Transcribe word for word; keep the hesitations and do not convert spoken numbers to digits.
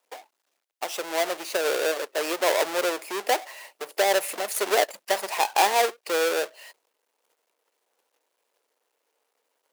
عشان موانا دي طيبة وأمورة وكيوتة، وبتعرف في نفس الوقت تاخد حقها وت...